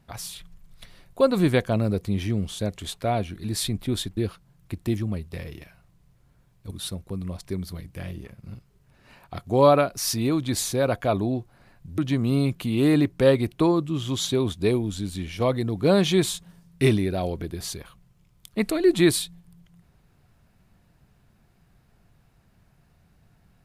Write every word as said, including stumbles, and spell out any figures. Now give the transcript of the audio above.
Fácil. Quando Vivekananda atingiu um certo estágio, ele sentiu-se ter que teve uma ideia. São quando nós temos uma ideia. Né? Agora, se eu disser a Kalu de mim que ele pegue todos os seus deuses e jogue no Ganges, ele irá obedecer. Então ele disse,